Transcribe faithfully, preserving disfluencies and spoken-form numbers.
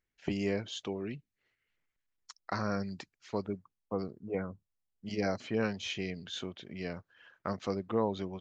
Fear story. And for the, for the yeah, yeah, fear and shame. So to, yeah, and for the girls, it was